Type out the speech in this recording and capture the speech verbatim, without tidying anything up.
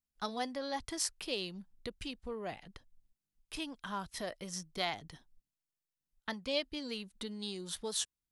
And when the letters came, the people read, "King Arthur is dead." And they believed the news was